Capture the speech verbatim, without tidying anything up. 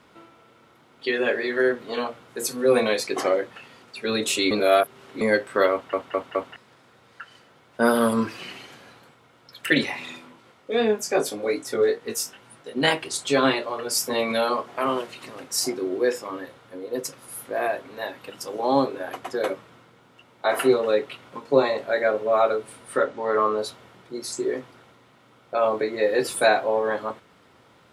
Hear that reverb? You know, it's a really nice guitar. It's really cheap. And, uh, New York Pro. Um, it's pretty. Yeah, it's got some weight to it. It's the neck is giant on this thing, though. I don't know if you can like see the width on it. I mean, it's a fat neck. It's a long neck too. I feel like I'm playing. I got a lot of fretboard on this piece here. Um, but yeah, it's fat all around.